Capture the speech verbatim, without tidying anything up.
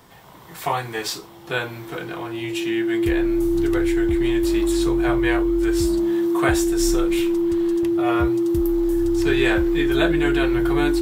find this, then putting it on YouTube and getting the retro community to sort of help me out with this quest as such. Um, so yeah, either let me know down in the comments